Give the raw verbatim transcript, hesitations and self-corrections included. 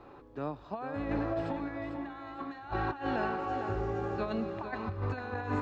Doch heut früh nahm er alles und packte